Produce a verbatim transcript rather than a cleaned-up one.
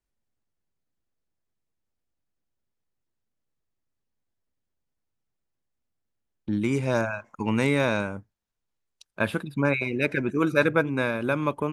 ليها اغنيه، انا مش فاكر اسمها ايه، اللي هي كانت بتقول تقريبا لما